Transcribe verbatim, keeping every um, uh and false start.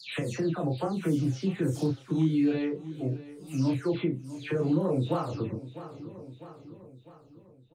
cioè, pensavo quanto è difficile costruire, non so che, per un'ora e un quarto.